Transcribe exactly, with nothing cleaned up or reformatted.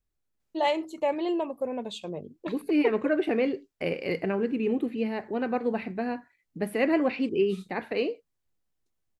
لا انتي تعملي لنا مكرونه بشاميل. بصي، هي مكرونه بشاميل، آه، آه، انا اولادي بيموتوا فيها وانا برضو بحبها. بس عيبها الوحيد ايه، انت عارفه ايه؟